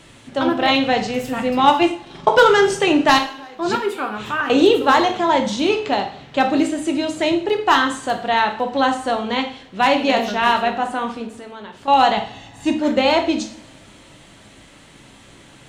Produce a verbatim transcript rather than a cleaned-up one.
Então, para invadir esses imóveis, ou pelo menos tentar... Aí vale aquela dica que a Polícia Civil sempre passa para a população, né? Vai viajar, vai passar um fim de semana fora, se puder pedir